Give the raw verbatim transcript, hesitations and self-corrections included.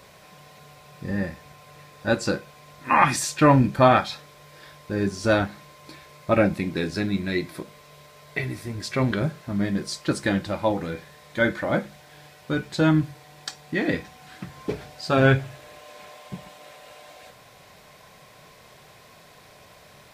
Yeah, that's a nice strong part. There's, uh, I don't think there's any need for anything stronger. I mean, it's just going to hold a GoPro, but um, yeah. So